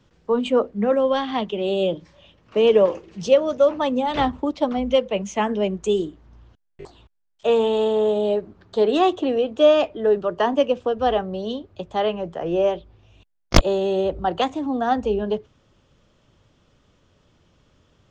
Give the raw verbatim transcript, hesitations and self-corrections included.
Poncho, no lo vas a creer, pero llevo dos mañanas justamente pensando en ti. Eh, quería escribirte lo importante que fue para mí estar en el taller. Eh, marcaste un antes y un después